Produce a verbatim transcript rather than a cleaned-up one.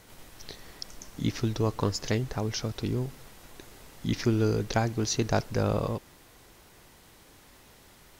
if you'll do a constraint, I will show to you. If you'll drag, you'll see that the